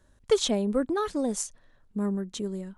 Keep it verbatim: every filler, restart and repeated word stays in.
"The chambered nautilus," murmured Julia.